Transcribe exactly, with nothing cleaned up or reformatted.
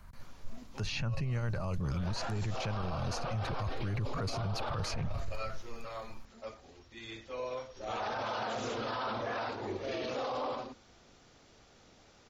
The shunting yard algorithm was later generalized into operator precedence parsing.